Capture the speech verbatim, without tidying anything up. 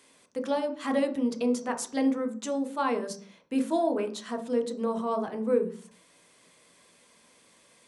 The globe had opened into that splendour of dual fires, before which had floated Norhala and Ruth.